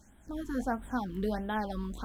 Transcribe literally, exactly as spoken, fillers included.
น่าจะสักสามเดือนได้แล้วมั้งคะ